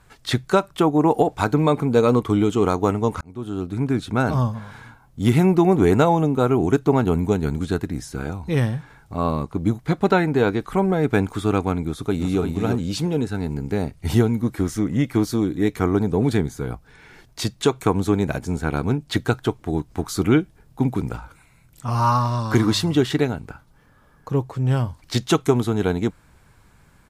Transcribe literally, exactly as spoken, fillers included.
즉각적으로 어 받은 만큼 내가 너 돌려줘라고 하는 건 강도 조절도 힘들지만 어. 이 행동은 왜 나오는가를 오랫동안 연구한 연구자들이 있어요. 예. 어, 그 미국 페퍼다인 대학의 크롬라이 벤쿠소라고 하는 교수가 이 연구를 한 이십 년 이상 했는데 이 연구 교수 이 교수의 결론이 너무 재밌어요. 지적 겸손이 낮은 사람은 즉각적 복수를 꿈꾼다. 아. 그리고 심지어 실행한다. 그렇군요. 지적 겸손이라는 게